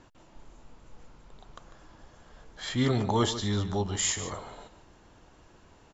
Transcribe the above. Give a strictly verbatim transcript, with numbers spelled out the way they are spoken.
фильм гости из будущего